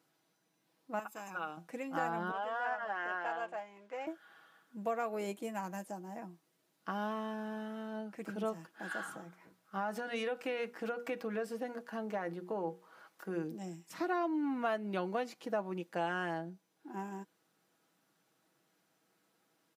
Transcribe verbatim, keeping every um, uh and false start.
맞아요. 그쵸? 그림자는 아. 모든 사람한테 따라다니는데 뭐라고 얘기는 안 하잖아요. 아, 그림자 그렇... 맞았어요. 아, 저는 이렇게 그렇게 돌려서 생각한 게 아니고 그 네. 사람만 연관시키다 보니까 아.